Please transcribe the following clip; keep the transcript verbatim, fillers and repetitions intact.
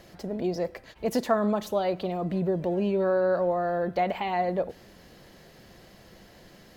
to the music. It's a term much like, you know, Bieber believer or Deadhead.